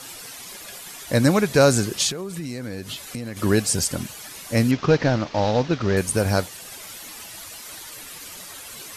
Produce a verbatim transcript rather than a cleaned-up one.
And then what it does is it shows the image in a grid system. And you click on all the grids that have